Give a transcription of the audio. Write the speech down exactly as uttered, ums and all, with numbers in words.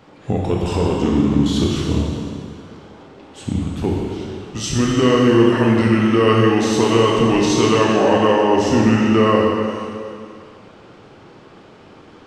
وقد خرج من المستشفى ثم توجه. بسم الله والحمد لله والصلاة والسلام على رسول الله.